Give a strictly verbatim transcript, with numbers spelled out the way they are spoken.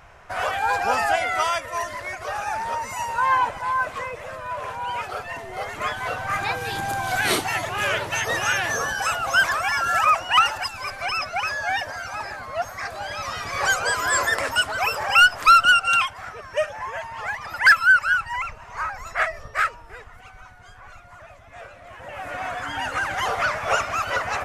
We'll say five, four, three, two, one. Five, four, three, two,